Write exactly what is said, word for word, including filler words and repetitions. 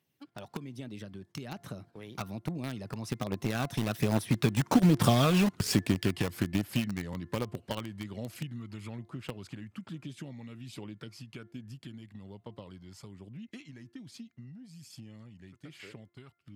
Alors comédien déjà de théâtre, oui. avant tout, hein, il a commencé par le théâtre, il a fait ensuite du court-métrage. C'est quelqu'un qui a fait des films, et on n'est pas là pour parler des grands films de Jean-Luc Reichart, parce qu'il a eu toutes les questions à mon avis sur les Taxi-Caté, Dick Henneck, mais on ne va pas parler de ça aujourd'hui. Et il a été aussi musicien, il a été chanteur.